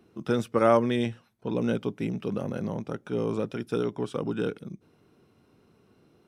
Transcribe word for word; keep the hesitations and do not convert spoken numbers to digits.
ten správny, podľa mňa je to týmto dané, no, tak za tridsať rokov sa bude